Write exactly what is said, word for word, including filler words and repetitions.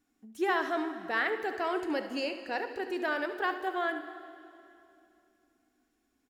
अद्य अहं bank account मध्ये करप्रतिदानं प्राप्तवान्।